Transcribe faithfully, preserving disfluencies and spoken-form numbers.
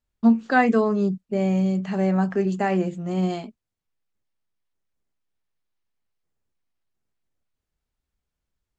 北海道に行って食べまくりたいですね。